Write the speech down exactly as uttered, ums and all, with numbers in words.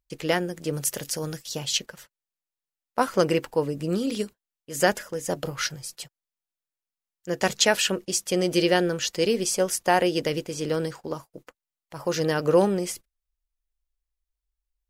стеклянных демонстрационных ящиков. Пахло грибковой гнилью и затхлой заброшенностью. На торчавшем из стены деревянном штыре висел старый ядовито-зеленый хула-хуп, похожий на огромный